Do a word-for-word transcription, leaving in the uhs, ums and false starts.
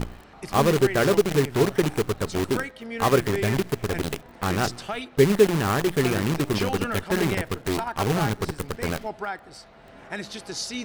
அவரது தளபதிகள் தோற்கடிக்கப்பட்ட போது அவர்கள் தண்டிக்கப்படவில்லை. ஆனால் பெண்களின் ஆடைகளை அணிந்து கொள்வது கட்டளையிடப்பட்டு அவமானப்படுத்தப்பட்டனர்.